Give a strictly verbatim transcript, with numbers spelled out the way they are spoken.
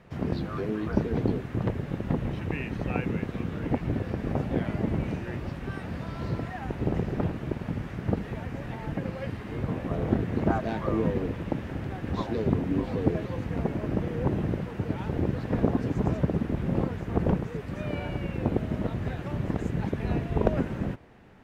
It's very critical. It should be sideways. Back roll. Slowly move forward.